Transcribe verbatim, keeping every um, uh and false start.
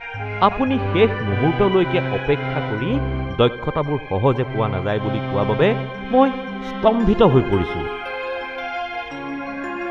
আপুনি শেষ মুহূৰ্তলৈকে অপেক্ষা কৰি দক্ষতাবোৰ সহজে পোৱা নাযায় বুলি কোৱা বাবে মই স্তম্ভিত হৈ পৰিছোঁ।